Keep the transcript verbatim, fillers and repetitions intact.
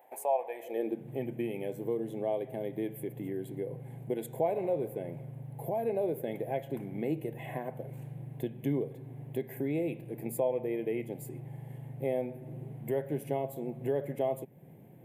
consolidation into, into being, as the voters in Riley County did fifty years ago. But it's quite another thing, quite another thing to actually make it happen, to do it, to create a consolidated agency. And Director Johnson, Director Johnson